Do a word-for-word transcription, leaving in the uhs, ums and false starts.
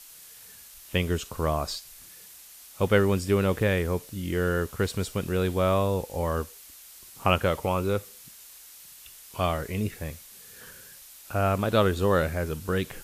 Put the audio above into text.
Fingers crossed. Hope everyone's doing okay. Hope your Christmas went really well, or Hanukkah, Kwanzaa, or anything. Uh, my daughter Zora has a break